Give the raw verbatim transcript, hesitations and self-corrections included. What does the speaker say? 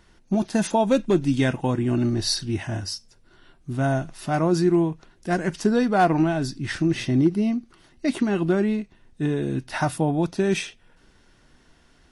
متفاوت با دیگر قاریان مصری هست و فرازی رو در ابتدای برنامه از ایشون شنیدیم. یک مقداری تفاوتش